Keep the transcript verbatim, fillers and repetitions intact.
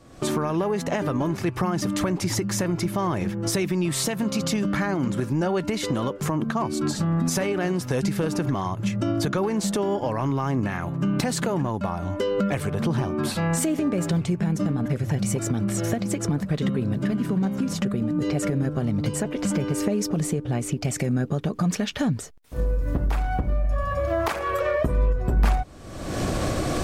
For our lowest ever monthly price of twenty-six seventy-five, saving you seventy-two pounds with no additional upfront costs. Sale ends thirty-first of March, so go in store or online now. Tesco Mobile. Every little helps. Saving based on two pounds per month over thirty-six months. thirty-six month credit agreement. twenty-four month usage agreement with Tesco Mobile Limited. Subject to status. Fair use policy applies. See tesco mobile dot com slash terms.